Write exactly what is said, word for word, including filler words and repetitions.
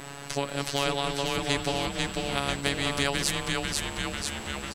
employ a lot of local people, people, uh, maybe be able to